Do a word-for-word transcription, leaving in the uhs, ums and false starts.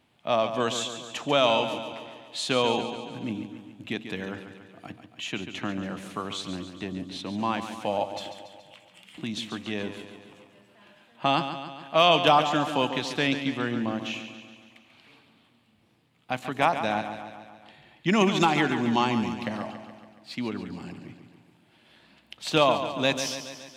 uh, verse twelve. So let me get there. I should have turned there first and I didn't, so my fault. Please forgive. Huh? Oh, Doctrine and Focus, thank you very much. I forgot that. You know who's not here to remind me? Carol. She would have reminded me. So let's